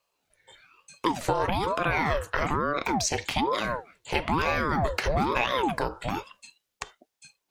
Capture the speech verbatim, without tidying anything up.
Fori yn braf ar ôl amser cinio, heb law am y cymylau yn gogledd.